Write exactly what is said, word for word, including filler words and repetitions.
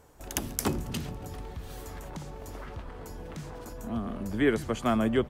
Дверь распашная, она идет